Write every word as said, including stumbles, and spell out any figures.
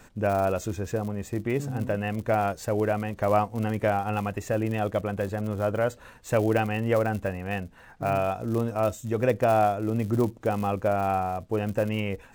de l'Associació de Municipis, mm-hmm. entenem que segurament que va una mica en la mateixa línia del que plantegem nosaltres, segurament hi haurà enteniment. Mm-hmm. Uh, jo crec que l'únic grup que amb el que podem tenir